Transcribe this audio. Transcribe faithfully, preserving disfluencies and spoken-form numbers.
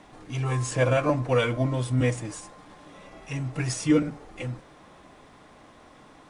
y lo encerraron por algunos meses en prisión en